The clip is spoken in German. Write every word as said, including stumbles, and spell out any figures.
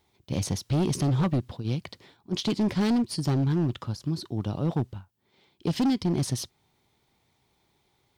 Der S S P ist ein Hobbyprojekt und steht in keinem Zusammenhang mit Kosmos oder Europa. Ihr findet den S S P